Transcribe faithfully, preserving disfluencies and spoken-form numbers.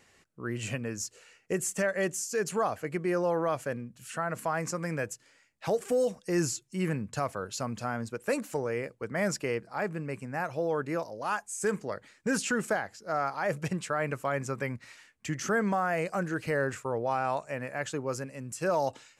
region is it's ter- it's it's rough. It could be a little rough, and trying to find something that's helpful is even tougher sometimes. But thankfully, with Manscaped, I've been making that whole ordeal a lot simpler. This is true facts. Uh, I've been trying to find something to trim my undercarriage for a while, and it actually wasn't until